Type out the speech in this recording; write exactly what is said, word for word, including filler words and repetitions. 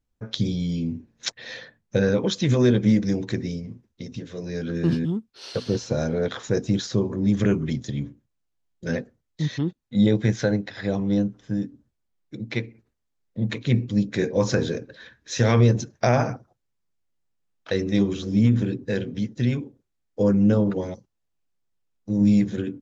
Aqui, eh, hoje estive a ler a Bíblia um bocadinho e estive a ler, Uhum, eh, a pensar, a refletir sobre o livre-arbítrio, né? uhum, E eu pensar em que realmente o que é, o que é que implica, ou seja, se realmente há em Deus livre-arbítrio ou não há